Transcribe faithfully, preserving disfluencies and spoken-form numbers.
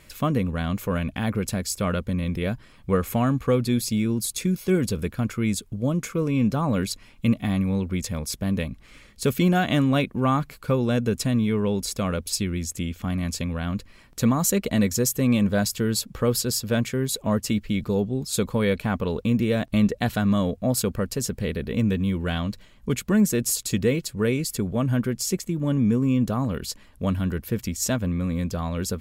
funding round for an agri-tech startup in India, where farm produce yields two-thirds of the country's one trillion dollars in annual retail spending. Sofina and Lightrock co-led the ten-year-old startup Series D financing round. Temasek and existing investors Process Ventures, R T P Global, Sequoia Capital India, and F M O also participated in the new round, which brings its to-date raise to one hundred sixty-one million dollars, one hundred fifty-seven million dollars of